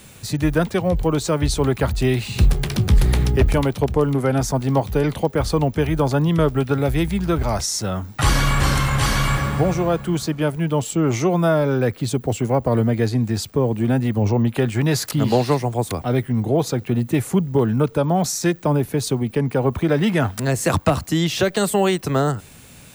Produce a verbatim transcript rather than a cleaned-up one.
Décidé d'interrompre le service sur le quartier. Et puis en métropole, nouvel incendie mortel. Trois personnes ont péri dans un immeuble de la vieille ville de Grasse. Bonjour à tous et bienvenue dans ce journal qui se poursuivra par le magazine des sports du lundi. Bonjour Mickaël Juneski. Bonjour Jean-François. Avec une grosse actualité football, notamment c'est en effet ce week-end qu'a repris la Ligue un. C'est reparti, chacun son rythme. Hein.